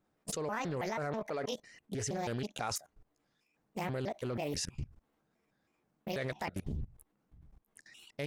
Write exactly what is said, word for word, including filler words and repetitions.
solo año, ¿verdad? Déjame aquí diecinueve mil casas. Déjame ver qué es lo que dice. Miren esta aquí. En